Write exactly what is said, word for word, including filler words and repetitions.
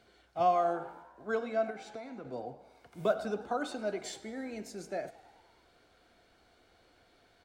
are really understandable. But to the person that experiences that